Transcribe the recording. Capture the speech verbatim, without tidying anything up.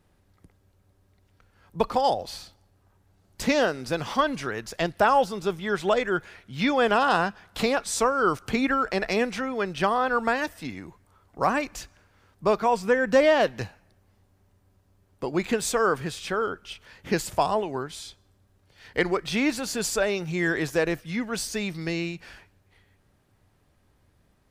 Because tens and hundreds and thousands of years later, you and I can't serve Peter and Andrew and John or Matthew, right? Because they're dead. But we can serve His church, His followers. And what Jesus is saying here is that if you receive me,